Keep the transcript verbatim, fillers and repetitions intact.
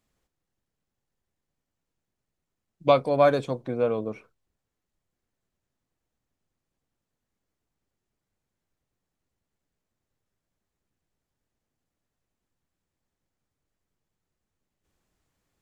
Bak o var ya, çok güzel olur.